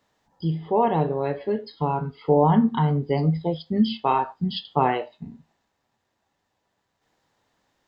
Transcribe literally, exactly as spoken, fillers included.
Die Vorderläufe tragen vorn einen senkrechten schwarzen Streifen.